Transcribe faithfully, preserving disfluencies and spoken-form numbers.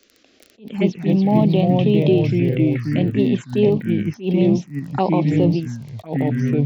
It has been more than three days, and it still remains out of service.